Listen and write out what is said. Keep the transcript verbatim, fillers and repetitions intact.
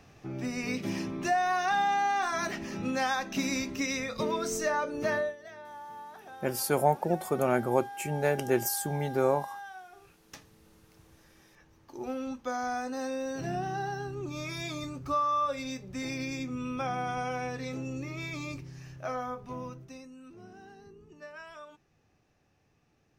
Elle se rencontre dans la grotte Tunnel del Sumidor